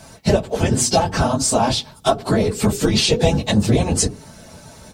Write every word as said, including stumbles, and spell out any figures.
Hit up quince.com slash upgrade for free shipping and three hundred sixty